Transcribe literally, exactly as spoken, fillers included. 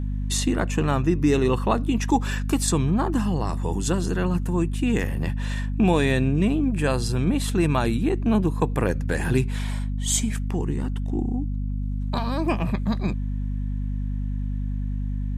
Syra, čo nám vybielil chladničku, keď som nad hlavou zazrela tvoj tieň. Moje ninja zmysly ma jednoducho predbehli. Si v poriadku?